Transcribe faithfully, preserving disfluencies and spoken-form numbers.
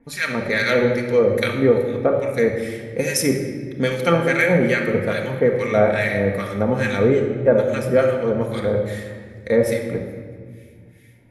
¿cómo se llama? Que haga algún tipo de cambio como tal, porque es decir, me gustan las carreras y ya, pero sabemos que por la, eh, cuando andamos en la villa, andamos en la ciudad, no podemos correr. Es simple.